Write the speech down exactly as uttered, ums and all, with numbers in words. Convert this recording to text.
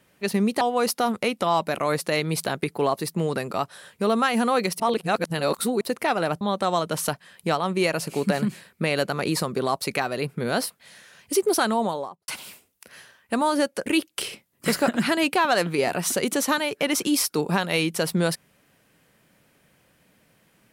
Ei mitään ovoista, ei taaperoista, ei mistään pikkulapsista muutenkaan, jolla mä ihan oikeasti hallikset kävelevät maalla tavalla tässä jalan vieressä, kuten meillä tämä isompi lapsi käveli myös. Ja sitten mä sain oman lapseni. Ja mä olisin, että rikki, koska hän ei kävele vieressä. Itse asiassa hän ei edes istu, hän ei itse asiassa myös